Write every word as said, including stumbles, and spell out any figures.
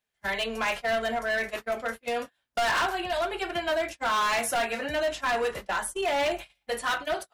turning my Carolyn Herrera Good Girl perfume. But I was like, you know, let me give it another try. So I give it another try with Dossier. The top notes